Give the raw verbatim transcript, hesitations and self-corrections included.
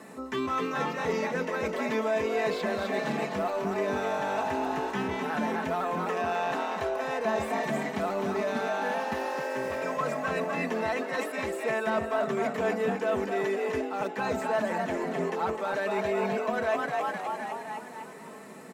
Mama jaibe kwa kiba yesha na mekini kauria Nara kauria Era sisi kauria It was nineteen ninety-six Ela palu ikanye taune Akaisara nyu Apara ningini ora